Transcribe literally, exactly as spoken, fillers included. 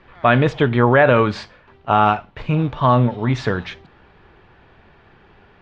by Mister Guerretto's uh, ping pong research.